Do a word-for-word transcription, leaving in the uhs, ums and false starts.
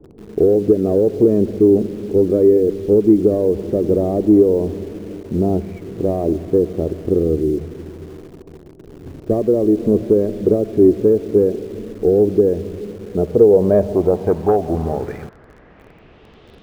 ovdje na Oplencu, koga je podigao, sagradio naš kralj Petar prvi. Sabrali smo se, braćo i sestre, ovdje na prvom mjestu da se Bogu molimo.